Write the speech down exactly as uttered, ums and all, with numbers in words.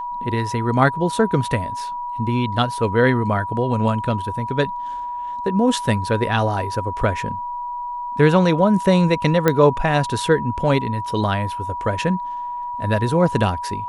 It is a remarkable circumstance, indeed not so very remarkable when one comes to think of it, that most things are the allies of oppression. There is only one thing that can never go past a certain point in its alliance with oppression, and that is orthodoxy.